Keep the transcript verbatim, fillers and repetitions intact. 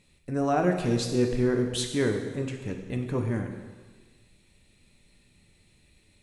In the latter case, they appear obscure, intricate, incoherent.